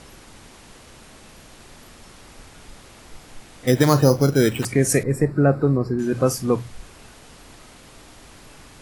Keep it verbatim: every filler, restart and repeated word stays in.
Es demasiado fuerte, de hecho. Es que ese, ese plato, no sé si sepas lo